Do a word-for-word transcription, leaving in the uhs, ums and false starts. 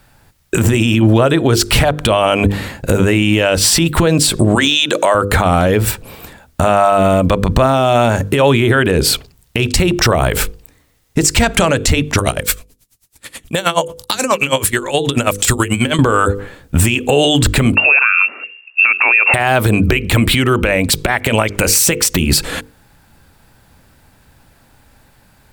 the what it was kept on, the uh, sequence read archive. Uh, ba, ba, ba. Oh, here it is. A tape drive. It's kept on a tape drive. Now, I don't know if you're old enough to remember the old computers that we have in big computer banks back in like the sixties.